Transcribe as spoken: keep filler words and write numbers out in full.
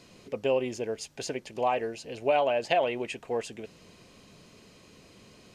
abilities that are specific to gliders, as well as heli, which of course